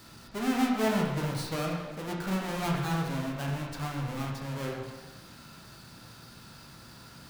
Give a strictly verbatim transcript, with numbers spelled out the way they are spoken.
When we want one of them, sir, that we couldn't lay our hands on at any time of the night and day.